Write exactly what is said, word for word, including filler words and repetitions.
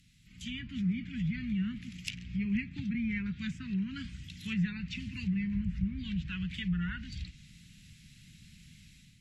quinhentos litros de amianto e eu recobri ela com essa lona, pois ela tinha um problema no fundo, onde estava quebrada.